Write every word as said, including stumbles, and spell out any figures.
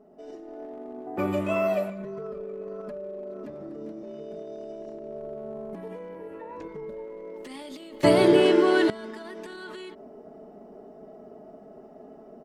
पहली